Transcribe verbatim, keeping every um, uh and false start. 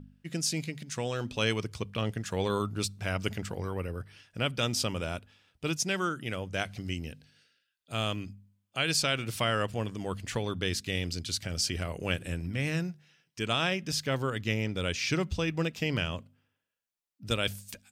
you can sync a controller and play with a clipped-on controller or just have the controller or whatever. And I've done some of that, but it's never, you know, that convenient. Um, I decided to fire up one of the more controller-based games and just kind of see how it went. And man, did I discover a game that I should have played when it came out, that I f-